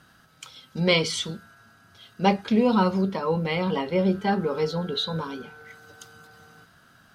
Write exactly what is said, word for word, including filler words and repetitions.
Mais soûl, McClure avoue à Homer la véritable raison de son mariage.